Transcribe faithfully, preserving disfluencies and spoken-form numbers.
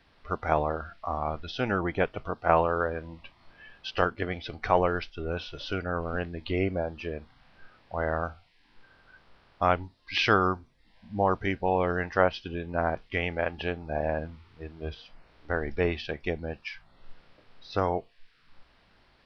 propeller. Uh, the sooner we get the propeller and start giving some colors to this, the sooner we're in the game engine, where I'm sure more people are interested in that game engine than in this very basic image. So